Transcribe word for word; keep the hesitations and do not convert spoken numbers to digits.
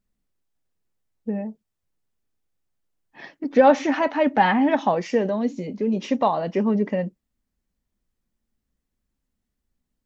对，主要是害怕本来还是好吃的东西，就你吃饱了之后就可能